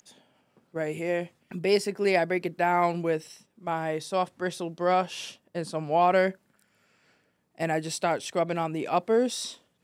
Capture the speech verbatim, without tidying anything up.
right here. Basically, I break it down with my soft bristle brush and some water, and I just start scrubbing on the uppers